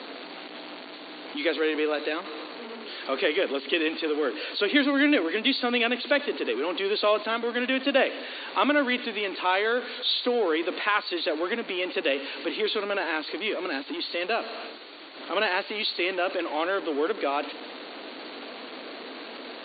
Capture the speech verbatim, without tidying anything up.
You guys ready to be let down? Okay, good. Let's get into the Word. So here's what we're going to do. We're going to do something unexpected today. We don't do this all the time, but we're going to do it today. I'm going to read through the entire story, the passage that we're going to be in today. But here's what I'm going to ask of you. I'm going to ask that you stand up. I'm going to ask that you stand up in honor of the Word of God.